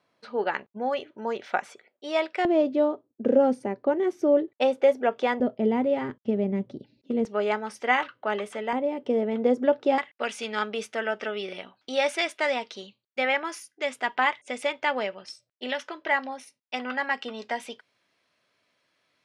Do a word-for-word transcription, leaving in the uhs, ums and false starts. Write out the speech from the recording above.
jugando. Muy, muy fácil. Y el cabello rosa con azul es desbloqueando el área que ven aquí. Y les voy a mostrar cuál es el área que deben desbloquear por si no han visto el otro video. Y es esta de aquí. Debemos destapar sesenta huevos y los compramos en una maquinita así.